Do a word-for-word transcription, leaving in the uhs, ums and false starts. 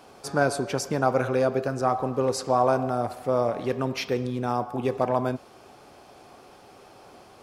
Jsme současně navrhli, aby ten zákon byl schválen v jednom čtení na půdě parlamentu.